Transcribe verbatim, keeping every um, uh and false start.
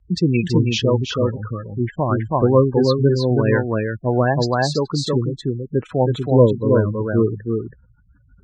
Continue to shell the kernel. We find below this mineral layer a last silken tunic that forms a globe around the brood.